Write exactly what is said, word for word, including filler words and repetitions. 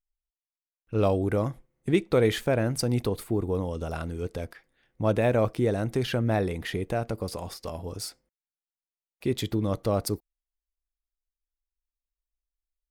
Laura, Viktor és Ferenc a nyitott furgon oldalán ültek, majd erre a kijelentésre mellénk sétáltak az asztalhoz. Kicsit unott arcuk